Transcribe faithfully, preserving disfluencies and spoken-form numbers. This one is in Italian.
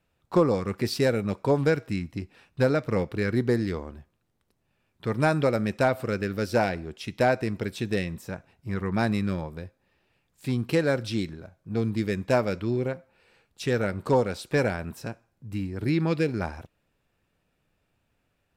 coloro che si erano convertiti dalla propria ribellione. Tornando alla metafora del vasaio citata in precedenza in Romani nove, finché l'argilla non diventava dura, c'era ancora speranza di rimodellarla.